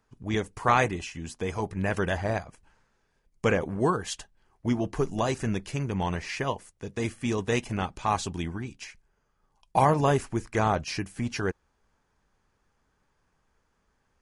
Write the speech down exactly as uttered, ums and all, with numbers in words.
We have pride issues they hope never to have. But at worst, we will put life in the kingdom on a shelf that they feel they cannot possibly reach. Our life with God should feature a